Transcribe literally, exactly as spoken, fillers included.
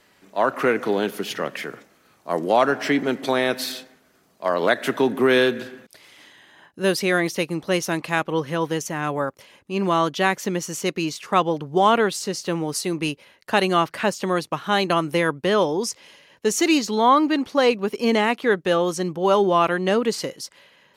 our critical infrastructure, our water treatment plants, our electrical grid. Those hearings taking place on Capitol Hill this hour. Meanwhile, Jackson, Mississippi's troubled water system will soon be cutting off customers behind on their bills. The city's long been plagued with inaccurate bills and boil water notices.